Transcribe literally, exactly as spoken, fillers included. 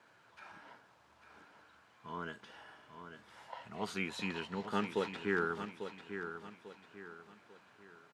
on it, on it. And also you see there's no conflict here, conflict here, conflict here, conflict here.